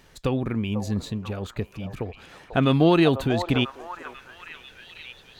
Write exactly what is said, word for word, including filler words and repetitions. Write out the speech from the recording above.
still remains in Saint Giles Cathedral, a memorial to his great